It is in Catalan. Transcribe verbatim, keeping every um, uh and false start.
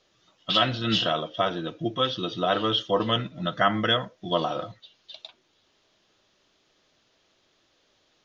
Abans d'entrar a la fase de pupes, les larves formen una cambra ovalada.